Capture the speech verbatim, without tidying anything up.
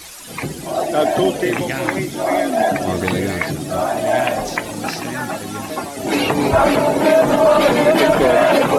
A tutti, eleganza. Oh, che eleganza. Eleganza,